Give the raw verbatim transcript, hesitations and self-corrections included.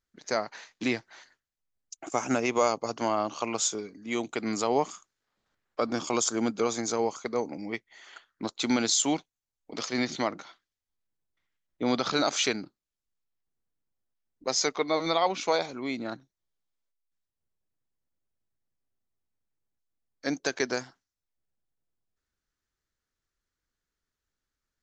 بتاع ليها. فاحنا ايه بقى بعد ما نخلص اليوم كده نزوغ، بعد ما نخلص اليوم الدراسي نزوغ كده ونقوم ايه نطين من السور وداخلين نتمرجع، يقوموا داخلين قفشنا. بس كنا بنلعبوا شوية حلوين يعني. انت كده.